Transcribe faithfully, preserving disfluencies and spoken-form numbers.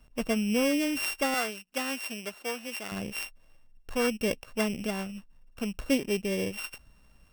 with a million stars dancing before his eyes. Poor Dick went down, completely dazed.